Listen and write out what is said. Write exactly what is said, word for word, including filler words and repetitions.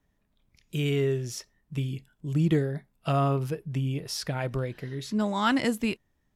is the leader of the Skybreakers. Nalon is the